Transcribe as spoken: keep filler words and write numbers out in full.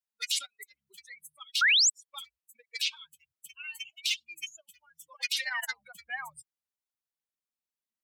The Sunday was Jay's Fox, the spot, make it hot. I hate you so much, slow it down, hook up bounce.